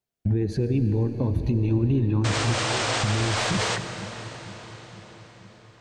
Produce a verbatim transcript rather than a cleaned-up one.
Advisory Board of the newly launched Maysisk.